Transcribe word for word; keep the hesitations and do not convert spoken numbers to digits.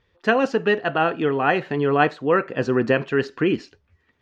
Tell us a bit about your life and your life's work as a Redemptorist priest.